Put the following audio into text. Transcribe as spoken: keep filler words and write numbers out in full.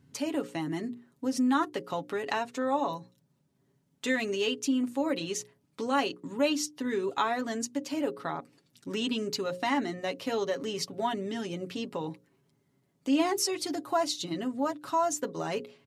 potato famine was not the culprit after all. During the eighteen forties, blight raced through Ireland's potato crop, leading to a famine that killed at least one million people. The answer to the question of what caused the blight